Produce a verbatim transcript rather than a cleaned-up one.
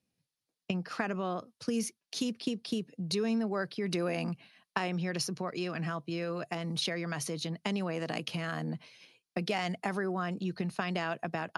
incredible. Please keep, keep, keep doing the work you're doing. I am here to support you and help you and share your message in any way that I can. Again, everyone, you can find out about